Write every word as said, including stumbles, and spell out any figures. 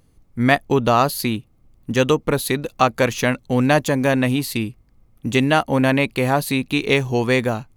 ਮੈਂ ਉਦਾਸ ਸੀ ਜਦੋਂ ਪ੍ਰਸਿੱਧ ਆਕਰਸ਼ਣ ਓਨਾ ਚੰਗਾ ਨਹੀਂ ਸੀ ਜਿੰਨਾ ਉਨ੍ਹਾਂ ਨੇ ਕਿਹਾ ਸੀ ਕਿ ਇਹ ਹੋਵੇਗਾ।